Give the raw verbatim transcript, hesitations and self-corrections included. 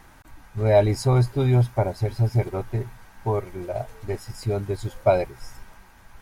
Realizó estudios para ser sacerdote por la decisión de sus padres.